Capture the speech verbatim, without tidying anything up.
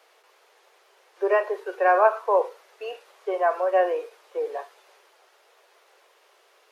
Durante su trabajo, Pip se enamora de Stella.